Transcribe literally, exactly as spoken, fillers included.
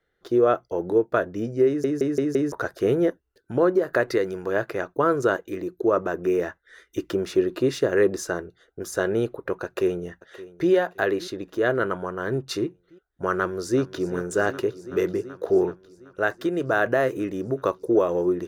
kiwa Ogopa D Js kutoka Kenya. Moja kati ya nyimbo yake ya kwanza ilikuwa Bagea, ikimshirikisha Redsan, msanii kutoka Kenya. Pia alishirikiana na Mwananchi, mwanamuziki mwenzake Bebe Cool. Lakini baadaye iliibuka kuwa wawili